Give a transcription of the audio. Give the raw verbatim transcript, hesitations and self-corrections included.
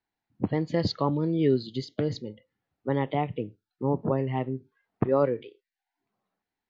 Fencers commonly use displacement when attacking, not while having priority.